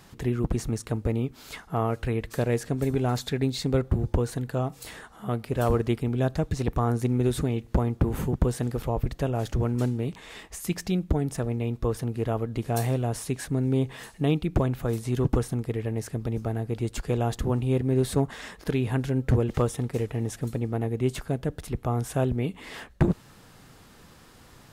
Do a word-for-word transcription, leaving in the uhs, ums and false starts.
Three rupees में इस company trade कर रहा है। इस कंपनी भी लास्ट ट्रेडिंग सेशन पर टू परसेंट का गिरावट देखने मिला था। पिछले पाँच दिन में दोस्तों eight point two four percent का प्रॉफिट था। लास्ट वन मंथ में sixteen point seven nine percent गिरावट दिखा है। लास्ट सिक्स मंथ में ninety point five zero percent के रिटर्न इस कंपनी बना कर दे चुका है। लास्ट वन ईयर में दोस्तों थ्री हंड्रेड ट्वेल्व परसेंट के रिटर्न इस कंपनी बना कर दे चुका था। पिछले पाँच साल में टू